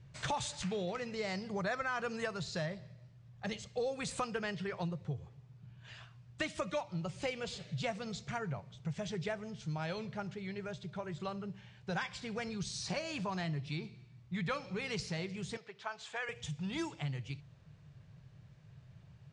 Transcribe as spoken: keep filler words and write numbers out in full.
costs more in the end, whatever Adam and the others say, and it's always fundamentally on the poor. They've forgotten the famous Jevons paradox, Professor Jevons from my own country, University College London, that actually when you save on energy, you don't really save, you simply transfer it to new energy.